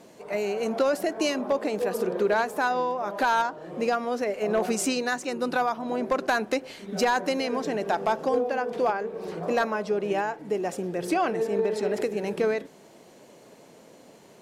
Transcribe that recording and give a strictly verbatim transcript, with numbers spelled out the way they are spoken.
Eh, en todo este tiempo que Infraestructura ha estado acá, digamos, eh, en oficina haciendo un trabajo muy importante, ya tenemos en etapa contractual la mayoría de las inversiones, inversiones que tienen que ver